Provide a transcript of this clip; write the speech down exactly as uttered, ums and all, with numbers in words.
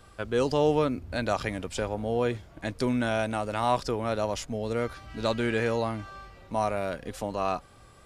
Beeldhoven en daar ging het op zich wel mooi. En toen uh, naar Den Haag toe, nou, dat was smoordruk. Dat duurde heel lang. Maar uh, ik vond dat